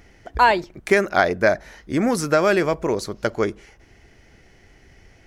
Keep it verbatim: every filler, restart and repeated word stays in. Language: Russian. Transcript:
Ай. Кен Ай, да. Ему задавали вопрос вот такой.